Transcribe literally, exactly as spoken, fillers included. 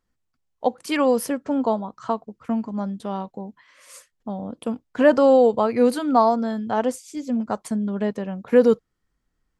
억지로 슬픈 거 막 하고 그런 건 안 좋아하고 어 좀 그래도 막 요즘 나오는 나르시시즘 같은 노래들은 그래도